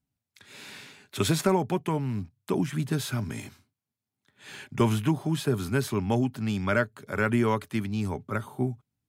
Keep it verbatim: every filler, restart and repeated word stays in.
Co se stalo potom, to už víte sami. Do vzduchu se vznesl mohutný mrak radioaktivního prachu